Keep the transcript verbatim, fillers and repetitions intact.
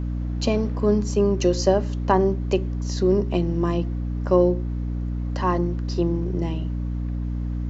Chan Khun Sing Joseph, Tan Teck Soon and Michael Tan Kim Nei.